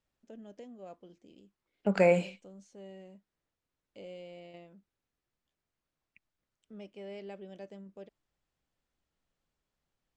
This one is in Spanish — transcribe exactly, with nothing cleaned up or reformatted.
Entonces no tengo Apple T V. Ok. Entonces eh, me quedé en la primera temporada